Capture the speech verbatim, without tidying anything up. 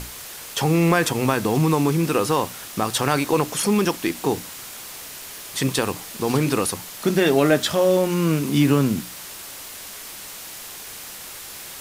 정말 정말 너무너무 힘들어서 막 전화기 꺼놓고 숨은 적도 있고 진짜로 너무 힘들어서. 근데 원래 처음 일은